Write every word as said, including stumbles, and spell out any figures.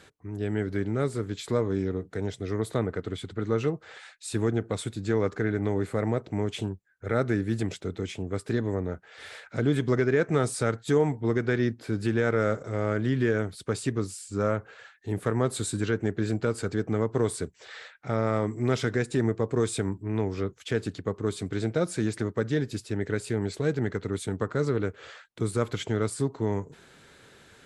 Я имею в виду Ильназа, Вячеслава и, конечно же, Руслана, который все это предложил. Сегодня, по сути дела, открыли новый формат. Мы очень рады и видим, что это очень востребовано. А люди благодарят нас. Артем благодарит, Диляра, Лилия. Спасибо за информацию, содержательные презентации, ответ на вопросы. А наших гостей мы попросим, ну, уже в чатике попросим презентации. Если вы поделитесь теми красивыми слайдами, которые вы сегодня показывали, то завтрашнюю рассылку